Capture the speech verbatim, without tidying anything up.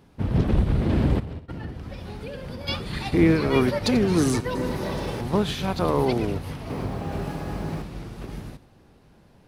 Here it is, the shadow.